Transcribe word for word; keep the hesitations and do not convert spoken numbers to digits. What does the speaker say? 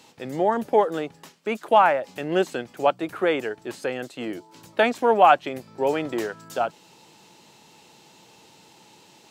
And more importantly, be quiet and listen to what the Creator is saying to you. Thanks for watching growing deer dot com.